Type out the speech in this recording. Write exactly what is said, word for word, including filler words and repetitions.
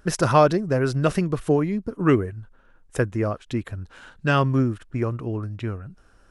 "Mister Harding, there is nothing before you but ruin," said the Archdeacon, now moved beyond all endurance.